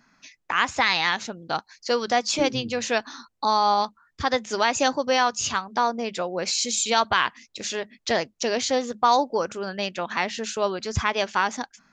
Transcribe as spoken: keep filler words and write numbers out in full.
打伞呀什么的，所以我在确定就嗯是呃。它的紫外线会不会要强到那种我是需要把就是整整个身子包裹住的那种，还是说我就擦点防晒